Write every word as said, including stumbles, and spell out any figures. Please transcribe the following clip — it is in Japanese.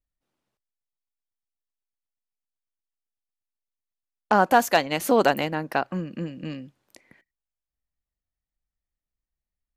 あ、確かにね、そうだね、なんか、うんうんうん。